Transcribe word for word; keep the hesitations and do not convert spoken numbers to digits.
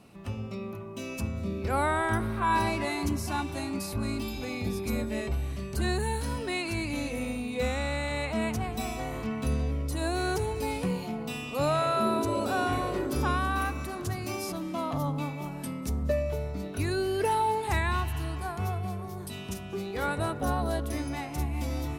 You're hiding something sweet, please give it to me, yeah, to me. Oh, oh, talk to me some more. You don't have to go, you're the poetry man.